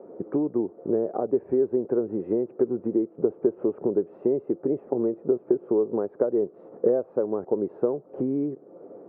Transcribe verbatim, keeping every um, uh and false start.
E tudo, né, a defesa intransigente pelos direitos das pessoas com deficiência e principalmente das pessoas mais carentes. Essa é uma comissão que